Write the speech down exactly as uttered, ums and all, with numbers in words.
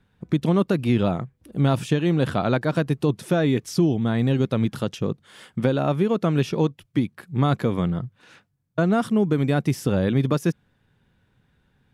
פתרונות הגירה מאפשרים לך לקחת את עודפי הייצור מהאנרגיות המתחדשות ולהעביר אותם לשעות פיק. מה הכוונה? אנחנו במדינת ישראל מתבסס